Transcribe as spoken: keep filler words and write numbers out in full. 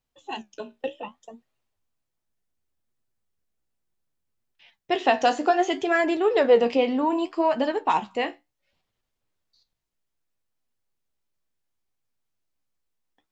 Perfetto, perfetto. Perfetto, la seconda settimana di luglio vedo che è l'unico... Da dove parte?